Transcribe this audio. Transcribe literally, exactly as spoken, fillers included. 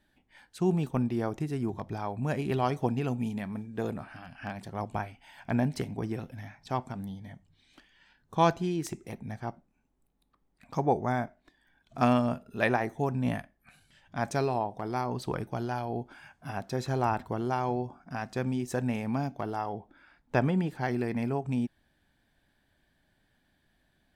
สู้มีคนเดียวที่จะอยู่กับเราเมื่อไอ้ร้อยคนที่เรามีเนี่ยมันเดินห่างห่างจากเราไปอันนั้นเจ๋งกว่าเยอะนะชอบคำนี้นะข้อที่สิบเอ็ดนะครับเขาบอกว่าเอ่อหลายๆคนเนี่ยอาจจะหล่อกว่าเราสวยกว่าเราอาจจะฉลาดกว่าเราอาจจะมีเสน่ห์มากกว่าเราแต่ไม่มีใครเลยในโลกนี้